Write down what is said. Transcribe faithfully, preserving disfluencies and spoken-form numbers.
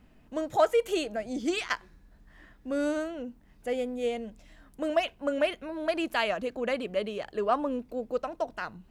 มึงโพสิทีฟหน่อยอีเหี้ยมึงใจเย็นๆมึงไม่มึงไม่มึงไม่ดีใจเหรอที่กูได้ดิบได้ดีอ่ะหรือว่ามึงกูกูต้องตกต่